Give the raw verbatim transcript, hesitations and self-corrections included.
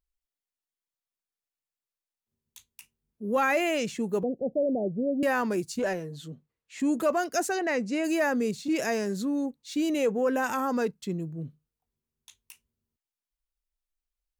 Waye shugaban ƙasar Najeriya mai ci a yanzu? Shugaban ƙasar Najeriya mai ci a yanzu shi ne Bola Ahmed Tinubu.